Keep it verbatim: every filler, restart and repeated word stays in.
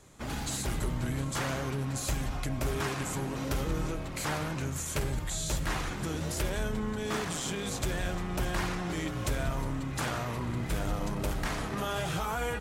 Sick of being tired and sick and ready for another kind of fix. The damage is damning me down, down, down. My heart